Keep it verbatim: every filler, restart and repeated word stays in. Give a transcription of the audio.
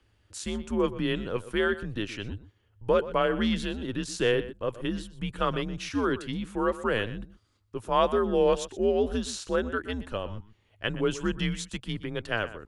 seemed to have been of fair condition, but by reason, it is said, of his becoming surety for a friend, the father lost all his slender income and was reduced to keeping a tavern.